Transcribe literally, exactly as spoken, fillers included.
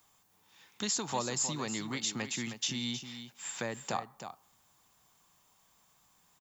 Please look for Lassie when you reach Macritchie Viaduct.